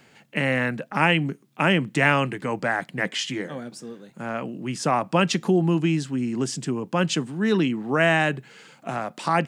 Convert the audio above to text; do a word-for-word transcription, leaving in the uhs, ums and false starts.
And I'm I am down to go back next year. Oh, absolutely. Uh, we saw a bunch of cool movies. We listened to a bunch of really rad uh, podcasts.